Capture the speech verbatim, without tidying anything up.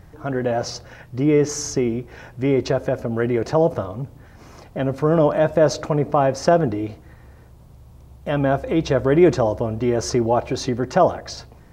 one hundred S D A C V H F F M radio telephone, and a Furuno F S twenty-five seventy M F H F radio telephone D S C watch receiver telex.